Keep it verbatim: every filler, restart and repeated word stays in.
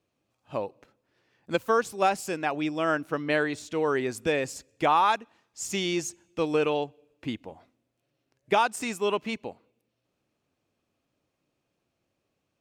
hope. And the first lesson that we learn from Mary's story is this: God sees the little people. God sees little people.